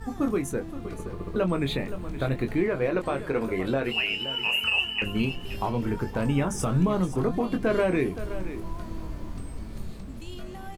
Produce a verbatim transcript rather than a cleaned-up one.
Supervisor நல்ல மனுஷன் தனக்கு கீழே வேலை பார்க்கிறவங்க எல்லாரையும் பண்ணி அவங்களுக்கு தனியா சன்மானம் கூட போட்டு தர்றாரு.